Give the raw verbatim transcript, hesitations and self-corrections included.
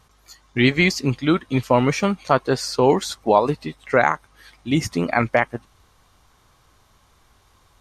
Reviews include information such as source, quality track, listing, and packaging.